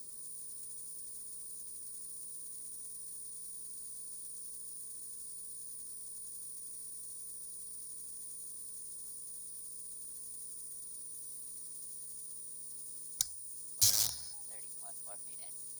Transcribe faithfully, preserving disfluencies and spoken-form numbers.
thirty-one more feet in.